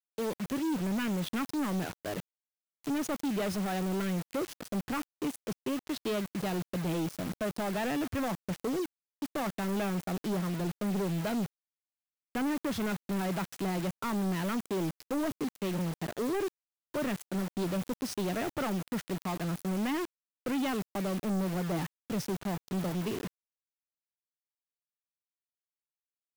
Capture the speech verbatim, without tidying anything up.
och drivna människorna som jag möter. Som jag sa tidigare så har jag en online-kurs som praktiskt och steg för steg hjälper dig som företagare eller privatperson att starta en lönsam e-handel från grunden. Den här kursen öppnar i dagsläget anmälan till två till tre gånger per år och resten av tiden fokuserar jag på de kursdeltagarna som är med för att hjälpa dem att nå det resultat som de vill.